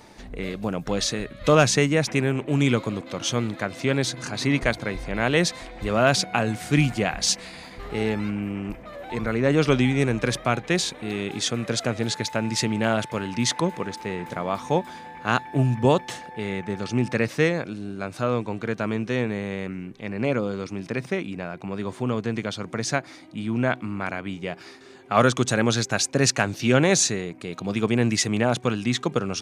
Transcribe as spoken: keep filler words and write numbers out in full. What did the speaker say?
Eh, bueno, pues eh, todas ellas tienen un hilo conductor. Son canciones jasídicas tradicionales llevadas al free jazz. Eh, en realidad ellos lo dividen en tres partes eh, y son tres canciones que están diseminadas por el disco, por este trabajo, a Un Bot eh, de dos mil trece, lanzado concretamente en, eh, en enero de dos mil trece, y nada, como digo, fue una auténtica sorpresa y una maravilla. Ahora escucharemos estas tres canciones eh, que, como digo, vienen diseminadas por el disco, pero nosotros